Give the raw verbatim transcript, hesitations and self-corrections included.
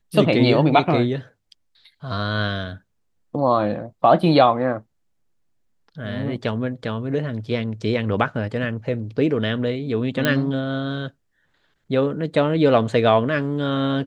xuất Gì hiện kỳ nhiều ở á, miền nghe Bắc thôi. kỳ á. À, Đúng rồi, phở chiên giòn nha. à thì Ừ. chọn mấy chọn mấy đứa thằng chỉ ăn chỉ ăn đồ Bắc rồi, cho nó ăn thêm một tí đồ Nam đi, ví dụ như cho nó ăn Ừ. ờ, vô nó cho nó vô lòng Sài Gòn nó ăn ờ,